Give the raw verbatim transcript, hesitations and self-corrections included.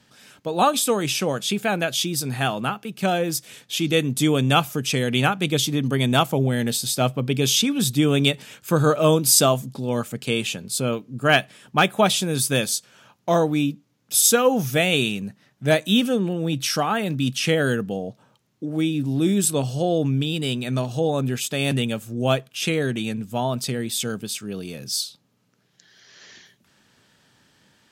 But long story short, she found out she's in hell, not because she didn't do enough for charity, not because she didn't bring enough awareness to stuff, but because she was doing it for her own self-glorification. So, Gret, my question is this. Are we so vain that even when we try and be charitable, we lose the whole meaning and the whole understanding of what charity and voluntary service really is?